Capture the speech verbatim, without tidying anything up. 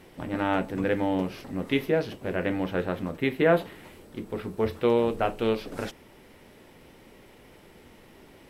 Mañana tendremos noticias, esperaremos a esas noticias y por supuesto datos